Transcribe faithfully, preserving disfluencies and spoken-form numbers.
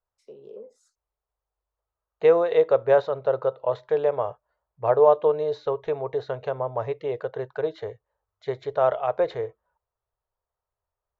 તેઓ એક અભ્યાસ અંતર્ગત ઓસ્ટ્રેલિયામાં ભાડુઆતોની સૌથી મોટી સંખ્યામાં માહિતી એકત્રિત કરી છે, જે ચિતાર આપે છે